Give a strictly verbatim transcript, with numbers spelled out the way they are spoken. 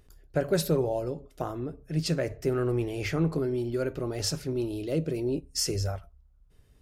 Per questo ruolo, Pham ricevette una nomination come migliore promessa femminile ai premi César.